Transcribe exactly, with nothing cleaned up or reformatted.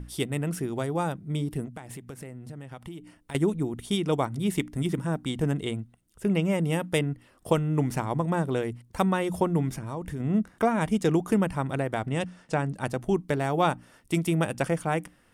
เขียนในหนังสือไว้ว่ามีถึง แปดสิบเปอร์เซ็นต์ ใช่ไหมครับที่อายุอยู่ที่ระหว่าง ยี่สิบถึงยี่สิบห้า ปีเท่านั้นเองซึ่งในแง่นี้เป็นคนหนุ่มสาวมากๆเลยทำไมคนหนุ่มสาวถึงกล้าที่จะลุกขึ้นมาทำอะไรแบบนี้อาจารย์อาจจะพูดไปแล้วว่าจริงๆมันอาจจะคล้าย